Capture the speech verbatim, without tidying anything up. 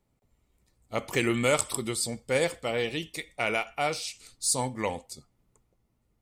Après le meurtre de son père par Eric à la hache sanglante.